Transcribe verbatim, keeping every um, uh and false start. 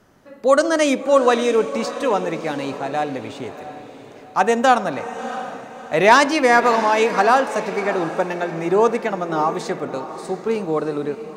പൊടുന്നനെ ഇപ്പോൾ വലിയൊരു ട്വിസ്റ്റ് വന്നിരിക്കുകയാണ് ഈ ഹലാലിൻ്റെ വിഷയത്തിൽ. അതെന്താണെന്നല്ലേ, രാജ്യവ്യാപകമായി ഹലാൽ സർട്ടിഫിക്കറ്റ് ഉൽപ്പന്നങ്ങൾ നിരോധിക്കണമെന്ന് ആവശ്യപ്പെട്ട് സുപ്രീം കോടതിയിൽ ഒരു